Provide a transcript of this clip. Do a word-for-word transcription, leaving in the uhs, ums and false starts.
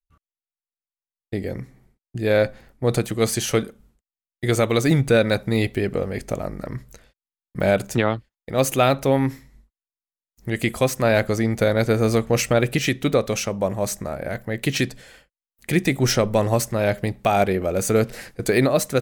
Igen. Ugye mondhatjuk azt is, hogy igazából az internet népéből még talán nem. Mert ja. Én azt látom, hogy akik használják az internetet, azok most már egy kicsit tudatosabban használják, meg kicsit kritikusabban használják, mint pár évvel ezelőtt. Tehát én azt